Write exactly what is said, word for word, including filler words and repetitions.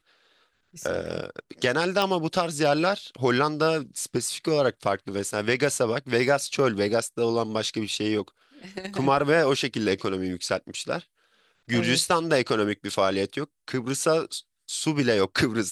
Ee, Kesinlikle. Genelde ama bu tarz yerler Hollanda spesifik olarak farklı. Mesela Vegas'a bak. Vegas çöl. Vegas'ta olan başka bir şey yok. Kumar ve o şekilde ekonomi yükseltmişler. Evet. Gürcistan'da ekonomik bir faaliyet yok. Kıbrıs'a s- su bile yok